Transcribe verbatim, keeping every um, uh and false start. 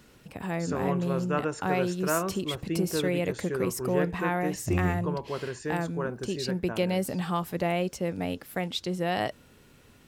At home. Segons I mean, les dades cadastrals, la finca d'ubicació del projecte té cinc coma quatre-cents quaranta-sis hectàrees. Teaching beginners in half a day to make French dessert.